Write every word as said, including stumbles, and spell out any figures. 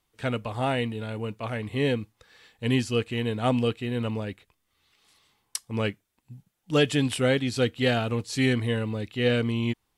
kind of behind, and I went behind him, and he's looking, and I'm looking, and I'm like, I'm like, Legends, right? He's like, yeah, I don't see him here. I'm like, yeah, me.